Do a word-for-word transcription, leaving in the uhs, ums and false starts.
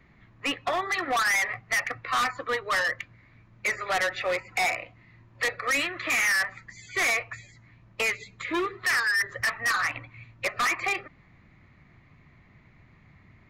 The only one that could possibly work is letter choice A. The green cans, six, is two-thirds of nine. If I take